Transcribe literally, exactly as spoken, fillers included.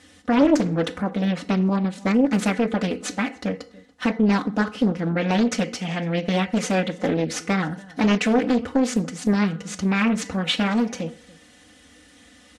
Brandon would probably have been one of them, as everybody expected, had not Buckingham related to Henry the episode of the loose girth, and adroitly poisoned his mind as to Mary's partiality.